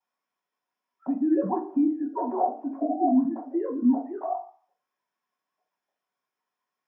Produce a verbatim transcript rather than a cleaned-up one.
Que de la moitié cependant se trouve au monastère de Montferrat.